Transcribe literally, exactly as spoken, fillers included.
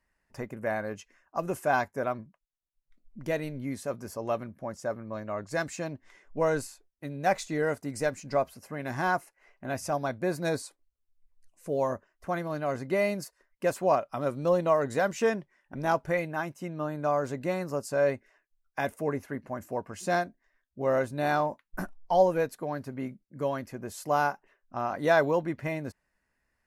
take advantage of the fact that I'm getting use of this eleven point seven million dollars exemption. Whereas in next year, if the exemption drops to three and a half and I sell my business for twenty million dollars of gains, guess what? I'm at a million dollar exemption. I'm now paying nineteen million dollars of gains, let's say, at forty-three point four percent. Whereas now all of it's going to be going to the slat. Uh, yeah, I will be paying the